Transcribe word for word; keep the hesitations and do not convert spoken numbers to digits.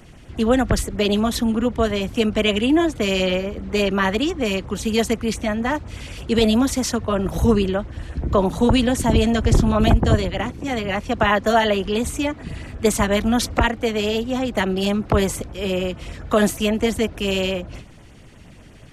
Y bueno, pues venimos un grupo de cien peregrinos de, de Madrid, de Cursillos de Cristiandad, y venimos eso con júbilo, con júbilo sabiendo que es un momento de gracia, de gracia para toda la Iglesia, de sabernos parte de ella y también pues eh, conscientes de que